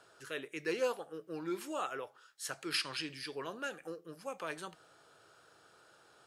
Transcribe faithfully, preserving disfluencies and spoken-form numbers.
Israël. Et d'ailleurs, on, on le voit, alors ça peut changer du jour au lendemain, mais on, on voit par exemple